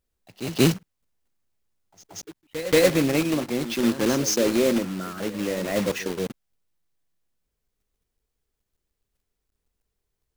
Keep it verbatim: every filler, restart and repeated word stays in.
اكيد شايف ان رجله ما كانتش متلامسه جامد مع رجل لعيب برشلونه.